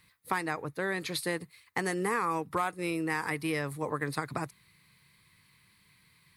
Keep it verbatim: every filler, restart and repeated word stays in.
find out what they're interested, and then now broadening that idea of what we're going to talk about.